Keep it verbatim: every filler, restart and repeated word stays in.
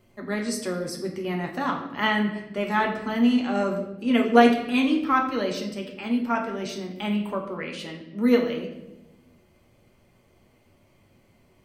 It registers with the N F L, and they've had plenty of, you know, like any population, take any population in any corporation, really,